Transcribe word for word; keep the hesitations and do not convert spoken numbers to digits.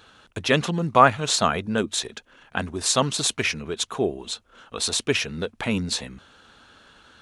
A gentleman by her side notes it, and with some suspicion of its cause, a suspicion that pains him.